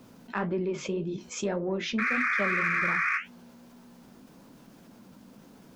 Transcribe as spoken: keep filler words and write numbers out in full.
Ha delle sedi sia a Washington che a Londra.